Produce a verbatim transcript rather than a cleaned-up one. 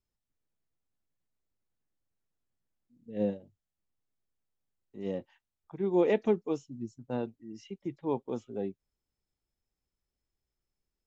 네. 예. 그리고 애플 버스 비슷한 이 시티 투어 버스가 있-